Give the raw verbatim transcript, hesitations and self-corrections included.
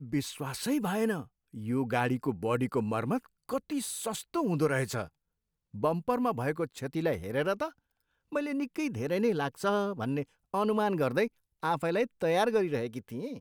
विश्वासै भएन यो गाडीको बडीको मर्मत कति सस्तो हुँदो रहेछ! बम्परमा भएको क्षतिलाई हेरेर त मैले निकै धेरै नै लाग्छ भन्ने अनुमान गर्दै आफैलाई तयार गरिरहेकी थिएँ।